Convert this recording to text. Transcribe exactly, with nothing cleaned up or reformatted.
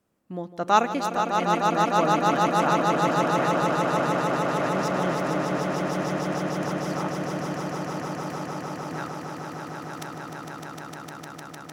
Mutta tarkistaa.